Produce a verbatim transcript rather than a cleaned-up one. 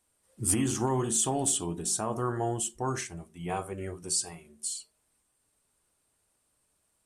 This road is also the southernmost portion of the Avenue of the Saints.